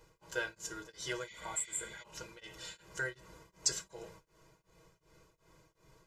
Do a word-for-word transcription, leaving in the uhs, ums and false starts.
them through the healing process and help them make very difficult